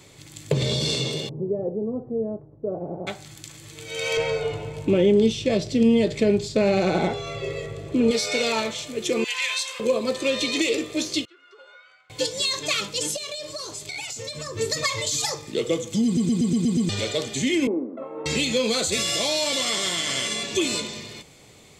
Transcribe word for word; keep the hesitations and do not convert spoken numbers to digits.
Я одинокая овца. Моим несчастьем нет конца. Мне страшно, темный лес кругом. Откройте дверь, пустите. Ты не овца, ты серый волк, страшный волк, с зубами щелк. Я как дуну, я как двину. Двигам вас из дома. Вы